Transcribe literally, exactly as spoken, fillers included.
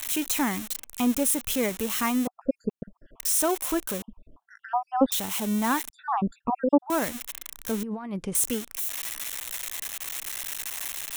She turned and disappeared behind the quickly, so quickly, Alyosha had not time to utter a word, though he wanted to speak.